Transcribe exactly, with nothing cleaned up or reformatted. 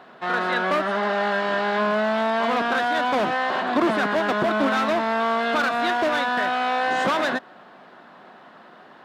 trescientos. Vámonos, trescientos. Cruce a fondo por tu lado para ciento veinte. Suave de